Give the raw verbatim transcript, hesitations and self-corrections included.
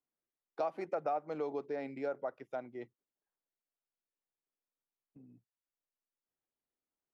काफी तादाद में लोग होते हैं इंडिया और पाकिस्तान के। हुँ।